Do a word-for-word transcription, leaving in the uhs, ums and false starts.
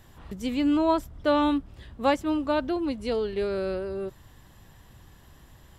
В девяносто восьмом году мы делали